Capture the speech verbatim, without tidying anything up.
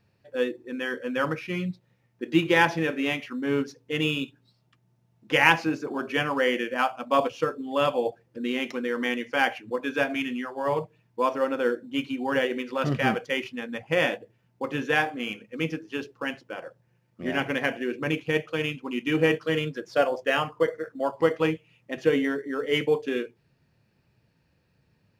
uh, in their in their machines. The degassing of the inks removes any gases that were generated out above a certain level in the ink when they were manufactured. What does that mean in your world? Well, I'll throw another geeky word at you. It means less mm-hmm. cavitation in the head. What does that mean? It means it just prints better. Yeah. You're not going to have to do as many head cleanings. When you do head cleanings, it settles down quicker, more quickly, and so you're you're able to